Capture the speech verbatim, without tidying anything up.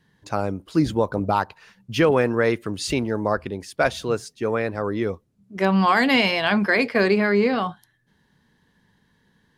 Time. Please welcome back Joanne Ray from Senior Marketing Specialist. Joanne, how are you? Good morning. I'm great, Cody. How are you?